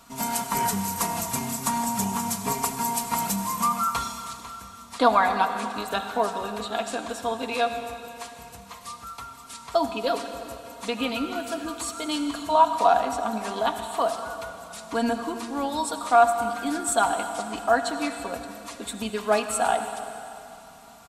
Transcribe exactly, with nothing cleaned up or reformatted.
Don't worry, I'm not going to use that horrible English accent this whole video. Okie doke. Beginning with the hoop spinning clockwise on your left foot. When the hoop rolls across the inside of the arch of your foot, which will be the right side,